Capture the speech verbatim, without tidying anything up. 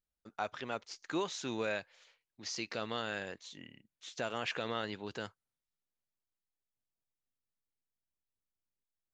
après ma petite course ou, euh, ou c'est comment euh, tu tu t'arranges comment au niveau temps?